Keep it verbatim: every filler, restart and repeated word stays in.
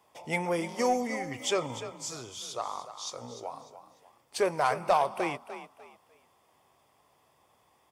因为忧郁症自杀身亡，这难道对